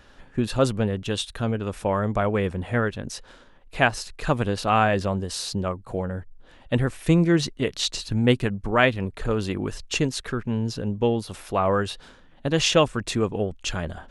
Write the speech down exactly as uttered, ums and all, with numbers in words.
whose husband had just come into the farm by way of inheritance, cast covetous eyes on this snug corner, and her fingers itched to make it bright and cozy with chintz curtains and bowls of flowers and a shelf or two of old china.